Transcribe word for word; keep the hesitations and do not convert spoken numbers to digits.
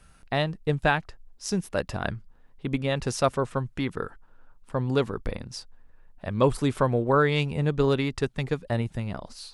And, in fact, since that time, he began to suffer from fever, from liver pains, and mostly from a worrying inability to think of anything else.